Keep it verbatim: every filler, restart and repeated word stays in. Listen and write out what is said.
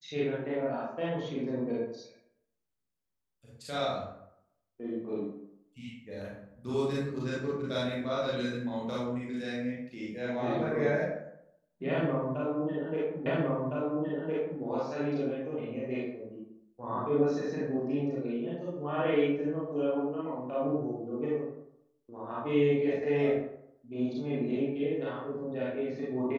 छह घंटे का रास्ता है मुश्किल से उनके घर से। अच्छा। बिल्कुल। ठीक है। दो दिन उदयपुर बिताने के बाद अगले दिन माउंट आबू निकल जाएंगे, ठीक है, वहां पर क्या बिल्कुल। है? यार माउंट आबू में ना देखो यार माउंट आबू में ना देखो बहुत सारी जगह तो नहीं है देखने की। वहां पे बस ऐसे दो तीन जगह ही है, तो तुम्हारे एक दिन में पूरा का पूरा माउंट आबू घूम लोगे तुम। वहां पे एक ऐसे अच्छा। बीच में लेक है जहाँ पे तुम जाके ऐसे बोटिंग